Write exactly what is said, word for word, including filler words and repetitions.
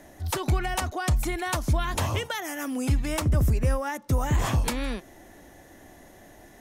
Sukulala kwa tinafwa. Ibala na muibendo fide watwa.